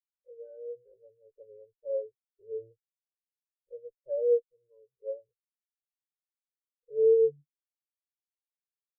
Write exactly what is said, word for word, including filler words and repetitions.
around, and then like on the inside blue, and metallic and more gray. Um,